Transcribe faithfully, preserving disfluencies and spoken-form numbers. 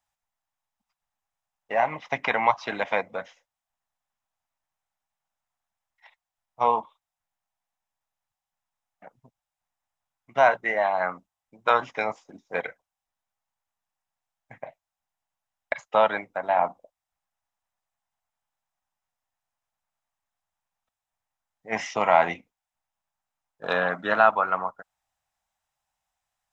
يا عم افتكر الماتش اللي فات بس. هو بعد يا عم، انت قلت نص الفرق. اختار انت لاعب. ايه السرعة دي؟ آه بيلعب ولا معتزل؟